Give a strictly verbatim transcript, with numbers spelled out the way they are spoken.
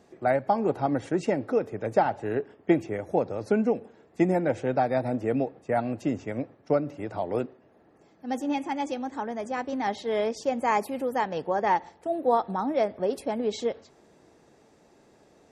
来帮助他们实现个体的价值，并且获得尊重。今天的时大家谈节目将进行专题讨论。那么今天参加节目讨论的嘉宾呢，是现在居住在美国的中国盲人维权律师。